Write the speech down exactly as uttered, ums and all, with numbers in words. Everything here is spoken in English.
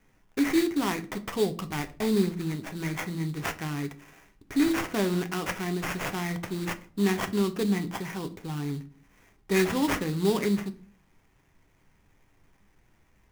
If you'd like to talk about any of the information in this guide, please phone Alzheimer's Society's National Dementia Helpline. There is also more info